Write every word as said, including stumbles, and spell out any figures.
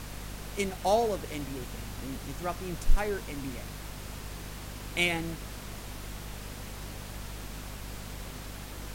in all of N B A games, and throughout the entire N B A. And